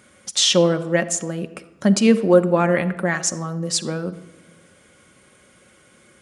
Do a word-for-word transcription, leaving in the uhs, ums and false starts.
shore of Rhett's Lake. Plenty of wood, water, and grass along this road.